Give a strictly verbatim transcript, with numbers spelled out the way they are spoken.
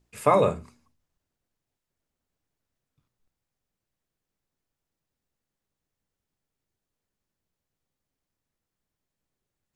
Fala.